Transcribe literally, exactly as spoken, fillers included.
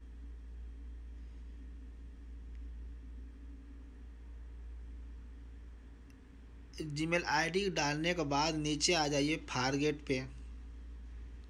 Gmail ID डालने के बाद नीचे आ जाइए फॉरगेट पे।